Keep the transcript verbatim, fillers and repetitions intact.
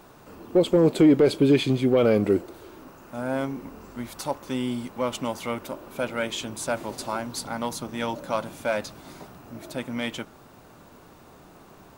What's one or two of your best positions you won, Andrew? Um, we've topped the Welsh North Road Federation several times, and also the Old Cardiff Fed. We've taken major